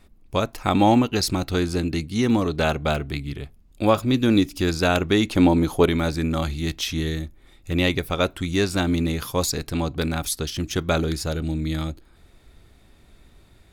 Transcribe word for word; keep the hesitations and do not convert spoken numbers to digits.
باید تمام قسمت‌های زندگی ما رو در بر بگیره. اون وقت میدونید که ضربه‌ای که ما میخوریم از این ناحیه چیه؟ یعنی اگه فقط تو یه زمینه خاص اعتماد به نفس داشتیم چه بلایی سرمون میاد؟